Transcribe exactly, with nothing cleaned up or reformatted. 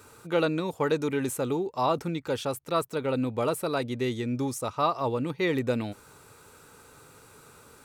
ಗಳನ್ನು ಹೊಡೆದುರುಳಿಸಲು ಆಧುನಿಕ ಶಸ್ತ್ರಾಸ್ತ್ರಗಳನ್ನು ಬಳಸಲಾಗಿದೆ ಎಂದೂ ಸಹ ಅವನು ಹೇಳಿದನು.